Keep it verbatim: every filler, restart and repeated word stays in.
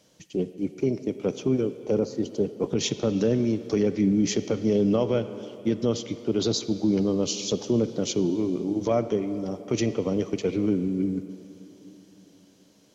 I pięknie pracują. Teraz jeszcze w okresie pandemii pojawiły się pewnie nowe jednostki, które zasługują na nasz szacunek, naszą uwagę i na podziękowanie chociażby